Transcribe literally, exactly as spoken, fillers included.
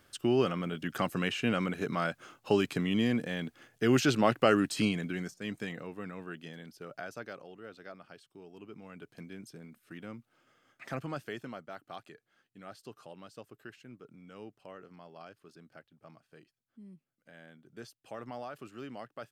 school, and I'm going to do confirmation. I'm going to hit my Holy Communion, and it was just marked by routine and doing the same thing over and over again. And so as I got older, as I got into high school, a little bit more independence and freedom, I kind of put my faith in my back pocket. You know, I still called myself a Christian, but no part of my life was impacted by my faith. Mm. And this part of my life was really marked by